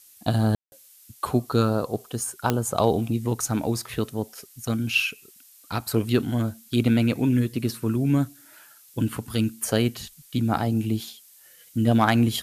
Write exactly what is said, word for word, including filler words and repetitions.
Äh, gucken, ob das alles auch irgendwie wirksam ausgeführt wird. Sonst absolviert man jede Menge unnötiges Volumen und verbringt Zeit, die man eigentlich in der man eigentlich